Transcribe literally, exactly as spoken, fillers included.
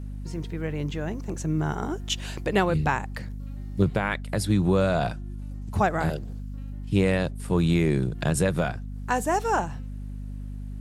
We seem to be really enjoying. Thanks so much. But now we're yeah. back. We're back as we were. Quite right. Uh, here for you, as ever. As ever.